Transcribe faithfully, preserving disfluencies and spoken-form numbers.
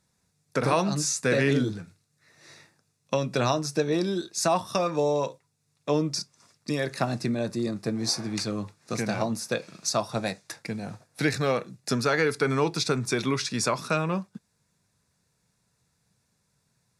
Der, der Hans de Will. Und der Hans de Will Sachen, wo und die erkennen die Melodie und dann wissen die, wieso dass genau. der Hans de Sachen will. Genau. Vielleicht noch zum Sagen, auf diesen Noten stehen sehr lustige Sachen auch noch.